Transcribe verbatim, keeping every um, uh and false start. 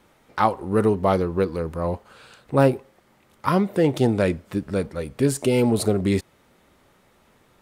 out-riddled by the Riddler, bro. Like, I'm thinking like, th like, like this game was going to be